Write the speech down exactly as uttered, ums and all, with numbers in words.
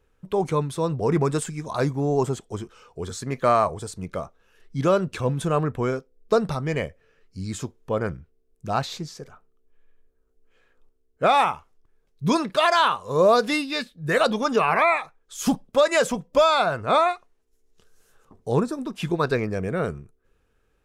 또 겸손, 머리 먼저 숙이고 아이고 오셨, 오셨, 오셨습니까? 오셨습니까? 이런 겸손함을 보였던 반면에 이숙번은 나 실세다. 야! 눈 까라! 어디 이게 내가 누군지 알아? 숙번이야 숙번! 어? 어느 정도 기고만장했냐면은